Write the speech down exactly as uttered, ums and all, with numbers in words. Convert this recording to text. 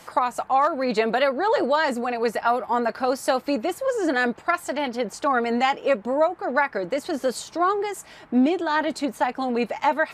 across our region, but it really was when it was out on the coast, Sophie. This was an unprecedented storm in that it broke a record. This was the strongest mid-latitude cyclone we've ever had.